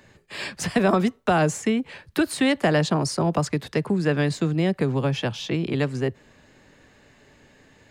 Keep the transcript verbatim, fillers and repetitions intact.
Vous avez envie de passer tout de suite à la chanson parce que tout à coup, vous avez un souvenir que vous recherchez et là, vous êtes